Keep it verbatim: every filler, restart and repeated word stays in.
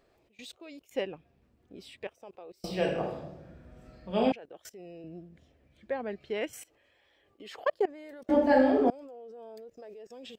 jusqu'au X L. Il est super sympa aussi, j'adore. Vraiment, j'adore. C'est une super belle pièce. Et je crois qu'il y avait le pantalon non, dans un autre magasin que j'ai